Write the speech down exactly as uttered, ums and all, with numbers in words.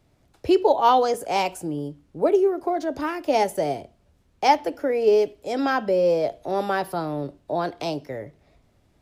People always ask me, where do you record your podcast at? At the crib, in my bed, on my phone, on Anchor.